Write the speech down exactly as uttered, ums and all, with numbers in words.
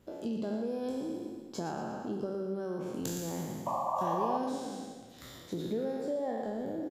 Y también, chao. Y con un nuevo final. Adiós. Suscríbanse al canal.